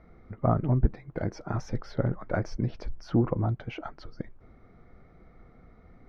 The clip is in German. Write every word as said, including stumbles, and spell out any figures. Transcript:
und waren unbedingt als asexuell und als nicht zu romantisch anzusehen.